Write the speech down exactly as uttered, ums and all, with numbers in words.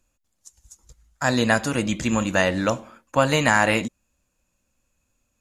Allenatore di primo livello, può allenare